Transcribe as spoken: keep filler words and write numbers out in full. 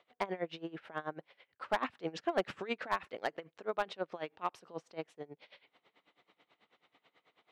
energy from crafting, just kind of like free crafting. Like they threw a bunch of like popsicle sticks and